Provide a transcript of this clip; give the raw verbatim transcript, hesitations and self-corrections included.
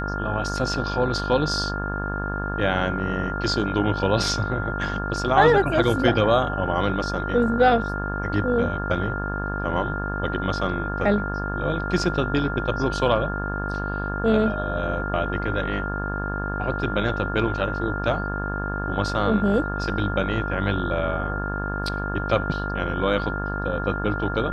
بس لو هستسهل خالص خالص يعني كيس اندومي خلاص. بس لو عايز ايوه اكل حاجه بس مفيده لا، بقى او اعمل مثلا ايه، بالظبط. اجيب مم. بانيه، تمام، واجيب مثلا تت... حلو. اللي هو الكيس التتبيل اللي بيتبله بسرعه ده. مم. آه بعد كده ايه، احط البانيه اتبله ومش عارف ايه وبتاع، ومثلا مهم. اسيب البانيه يتعمل آه يتبل، يعني اللي هو ياخد تتبيلته كده.